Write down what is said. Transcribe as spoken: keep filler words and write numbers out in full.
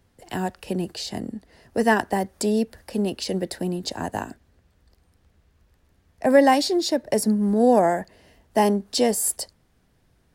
without connection, without that deep connection between each other. A relationship is more than just